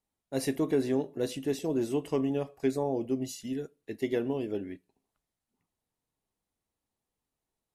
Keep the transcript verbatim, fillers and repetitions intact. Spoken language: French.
À cette occasion, la situation des autres mineurs présents au domicile est également évaluée.